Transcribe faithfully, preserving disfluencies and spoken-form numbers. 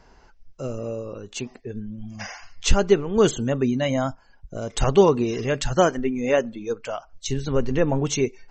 어 차대는 무슨 멤버 이나야 자도게 제가 자다는데 녀야도 옆자 지수서버든데 망고치